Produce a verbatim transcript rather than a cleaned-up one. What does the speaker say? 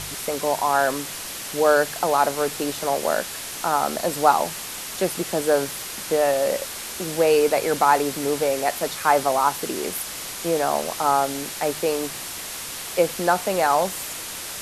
single arm work, a lot of rotational work um, as well, just because of the way that your body's moving at such high velocities. You know, um, I think if nothing else,